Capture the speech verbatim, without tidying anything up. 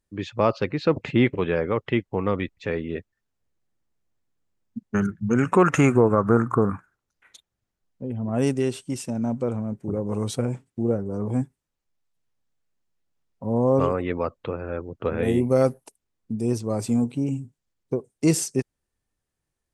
विश्वास है कि सब ठीक हो जाएगा, और ठीक होना भी चाहिए। बिल, बिल्कुल ठीक होगा, बिल्कुल। भाई हमारी देश की सेना पर हमें पूरा भरोसा है, पूरा गर्व है। और हाँ, ये बात तो है, वो तो है रही ही। बात देशवासियों की, तो इस